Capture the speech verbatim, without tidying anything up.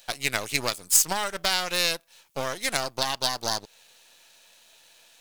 you know, he wasn't smart about it, or, you know, blah, blah, blah, blah.